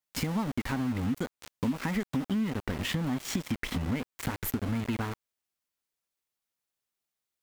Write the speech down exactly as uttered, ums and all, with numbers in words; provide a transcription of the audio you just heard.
且忘记它的名字，我们还是从音乐的本身来细细品味萨克斯的魅力吧。